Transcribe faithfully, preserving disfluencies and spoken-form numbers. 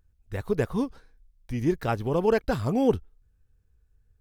দেখো দেখো, তীরের কাছ বরাবর একটা হাঙর!